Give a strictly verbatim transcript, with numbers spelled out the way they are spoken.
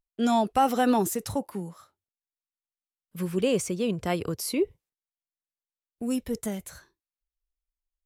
Non, pas vraiment, c'est trop court. Vous voulez essayer une taille au-dessus? Oui, peut-être.